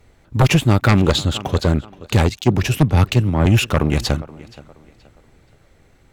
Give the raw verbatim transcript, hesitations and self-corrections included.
بہٕ چھُس ناکام گژھنس کھوژان کیازِ کہِ بہٕ چھُس نہٕ باقین مایوس کرُن یژھان